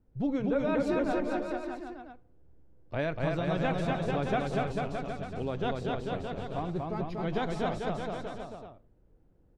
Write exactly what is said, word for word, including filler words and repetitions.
Bugün, Bugün de versinler. Eğer kazanacaksa, olacaksa, olacaksa, sandıktan çıkacaksa,